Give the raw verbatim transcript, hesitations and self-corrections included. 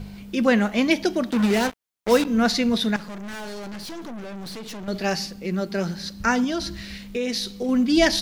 Y bueno, en esta oportunidad, hoy no hacemos una jornada de donación como lo hemos hecho en, otras, en otros años, es un día